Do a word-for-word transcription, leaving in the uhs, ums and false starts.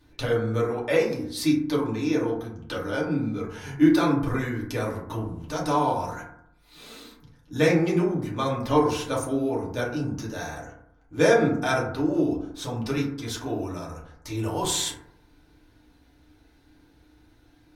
Tömmer och ej sitter ner och drömmer, utan brukar goda dagar. Länge nog man törsta får där inte där. Vem är då som dricker skålar till oss?